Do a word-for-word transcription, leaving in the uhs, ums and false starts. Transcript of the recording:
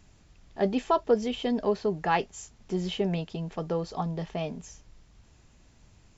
A default position also guides decision making for those on the fence